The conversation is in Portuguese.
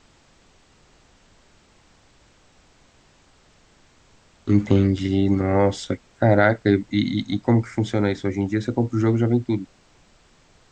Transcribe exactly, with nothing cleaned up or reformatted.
Entendi. Nossa, caraca. E, e, e como que funciona isso hoje em dia? Você compra o jogo e já vem tudo.